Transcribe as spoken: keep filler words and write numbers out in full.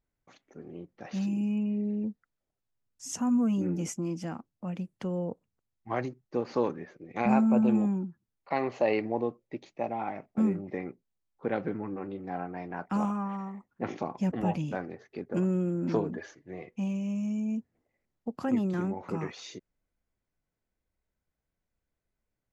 普通に行ったえし、ー、寒いうん。んですね、じゃあ、割と。割とそうですね。あ、うーやっぱでも、ん。関西戻ってきたら、やっぱうん。全然比べ物にならないなとは、ああ、やっぱやっぱり。思ったんですけうーど、そうん。ですね。えー、他になん雪も降るか、し、